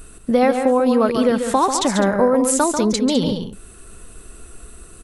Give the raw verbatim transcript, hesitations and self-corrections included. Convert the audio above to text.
Therefore, you are either false to her or insulting to me.